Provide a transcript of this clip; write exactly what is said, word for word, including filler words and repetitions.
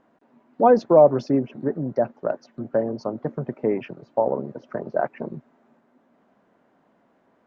Wisebroad received written death threats from fans on different occasions following this transaction.